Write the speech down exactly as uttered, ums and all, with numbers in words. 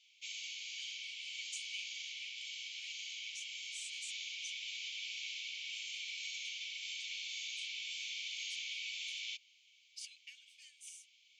So elephants